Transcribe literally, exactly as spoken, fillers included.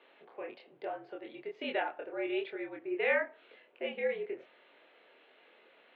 quite done so that you could see that, but the right atria would be there. Okay, here you can